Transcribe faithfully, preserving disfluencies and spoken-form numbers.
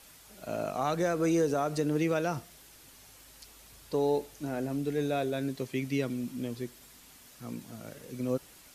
आ गया भाई अज़ाब जनवरी वाला। तो अल्हम्दुलिल्लाह अल्लाह ने तौफीक दी, हमने उसे हम इग्नोर